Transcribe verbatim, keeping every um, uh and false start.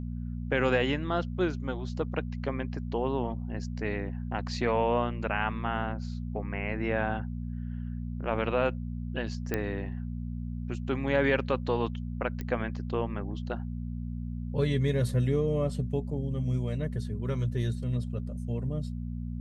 Pero de ahí en más, pues me gusta prácticamente todo, este, acción, dramas, comedia. La verdad, este, pues estoy muy abierto a todo, prácticamente todo me gusta. Oye, mira, salió hace poco una muy buena que seguramente ya está en las plataformas.